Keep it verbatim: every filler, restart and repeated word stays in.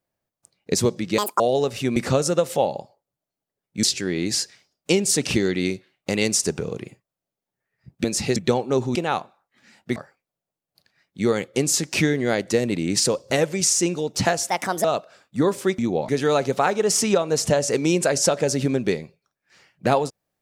It's what began all of human. Because of the fall, mysteries, insecurity, and instability. Who don't know who you out. You're insecure in your identity, so every single test that comes up, you're freaking you are. Because you're like, if I get a C on this test, it means I suck as a human being. That was